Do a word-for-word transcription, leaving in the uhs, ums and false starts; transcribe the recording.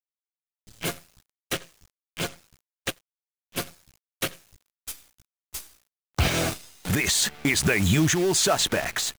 This is The Usual Suspects.